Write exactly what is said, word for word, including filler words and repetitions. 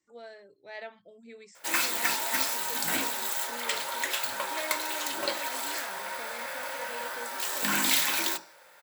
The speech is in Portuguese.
Era um rio escuro, né? E aí eu não lembro mais de nada. Então eu só acordei depois de